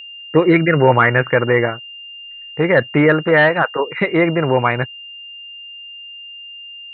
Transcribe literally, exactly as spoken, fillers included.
तो एक दिन वो माइनस कर देगा। ठीक है, टीएल पे आएगा तो एक दिन वो माइनस।